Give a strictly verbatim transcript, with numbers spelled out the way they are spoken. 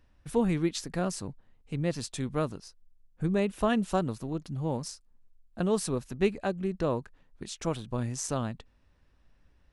Before he reached the castle, he met his two brothers, who made fine fun of the wooden horse, and also of the big ugly dog which trotted by his side.